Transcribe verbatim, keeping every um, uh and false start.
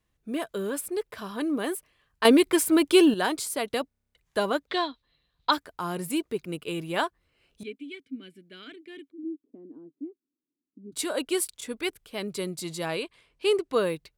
مےٚ ٲس نہٕ کھہن منٛز امہ قٕسمٕکہِ لنچ سیٹ اپ توقع، اکھ عارضی پکنک ایریا ییٚتہ یتھ مزٕ دار گھر کُلی کھین آسہ، یہ چھ أکس چھُپتھ کھین چٮ۪ن چہ جایہ ہٕنٛدۍ پٲٹھۍ!